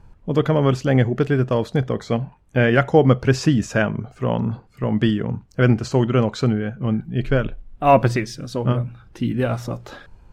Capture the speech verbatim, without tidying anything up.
Och då kan man väl slänga ihop ett litet avsnitt också. Eh, jag kommer precis hem från, från bion. Jag vet inte, såg du den också nu i, ikväll? Ja, precis. Jag såg ja. den tidigare så att...